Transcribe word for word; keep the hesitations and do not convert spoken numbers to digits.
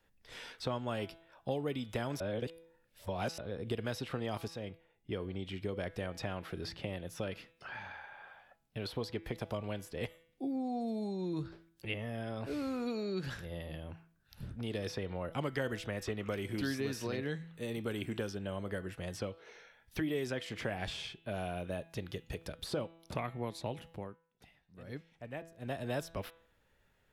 So I'm like already downside. I get a message from the office saying, yo, we need you to go back downtown for this can. It's like, it was supposed to get picked up on Wednesday. Ooh. Yeah. Ooh. Yeah. Need I say more? I'm a garbage man to anybody who's Three days listening. later? Anybody who doesn't know, I'm a garbage man. So three days extra trash uh, that didn't get picked up. So talk about salt report. Right. And, and that's, and that, and that's buff.